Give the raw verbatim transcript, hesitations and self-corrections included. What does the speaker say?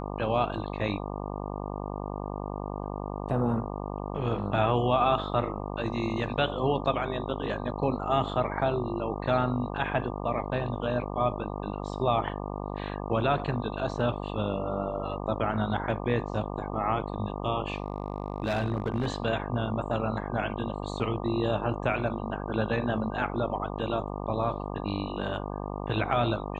دواء الكي. تمام. فهو آخر ينبغي هو طبعا ينبغي أن يكون آخر حل لو كان أحد الطرفين غير قابل للإصلاح، ولكن للأسف طبعا أنا حبيت أفتح معاك النقاش لأنه بالنسبة إحنا مثلا إحنا عندنا في السعودية، هل تعلم أن إحنا لدينا من أعلى معدلات الطلاق في في العالم